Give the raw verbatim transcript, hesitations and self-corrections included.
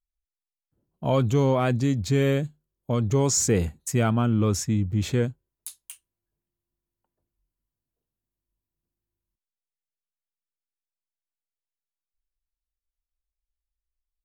Ọjọ́ Ajé jẹ́ ọjọ́ ọ̀sẹ̀ tí a máa ń lọ sí ibi iṣẹ́.